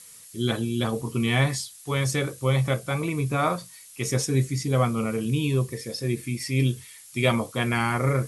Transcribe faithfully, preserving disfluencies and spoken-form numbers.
Las, las oportunidades pueden ser, pueden estar tan limitadas que se hace difícil abandonar el nido, que se hace difícil, digamos, ganar